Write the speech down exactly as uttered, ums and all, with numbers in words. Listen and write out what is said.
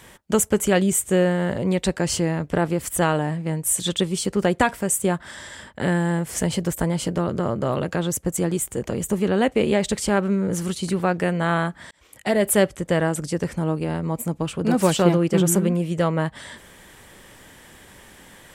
do specjalisty nie czeka się prawie wcale, więc rzeczywiście tutaj ta kwestia w sensie dostania się do, do, do lekarzy specjalisty to jest o wiele lepiej. Ja jeszcze chciałabym zwrócić uwagę na e-recepty teraz, gdzie technologie mocno poszły do no przodu właśnie. I też osoby niewidome